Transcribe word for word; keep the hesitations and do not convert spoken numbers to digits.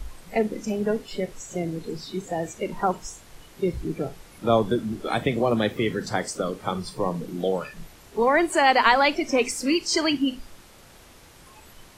And potato chip sandwiches, she says, it helps if you drunk. No, the, I think one of my favorite texts, though, comes from Lauren. Lauren said, I like to take sweet chili heat